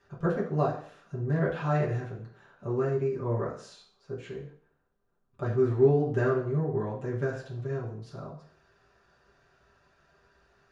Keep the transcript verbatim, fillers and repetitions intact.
"A perfect life, and merit high in heaven, a lady o'er us," said she, "by whose rule down in your world they vest and veil themselves."